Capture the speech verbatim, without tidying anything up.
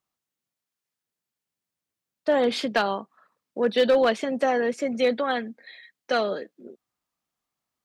对，是的。我觉得我现在的现阶段的